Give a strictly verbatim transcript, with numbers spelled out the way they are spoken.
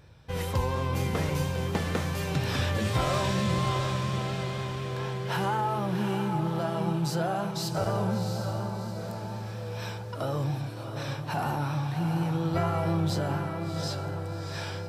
How he loves us, oh, oh, how he loves us.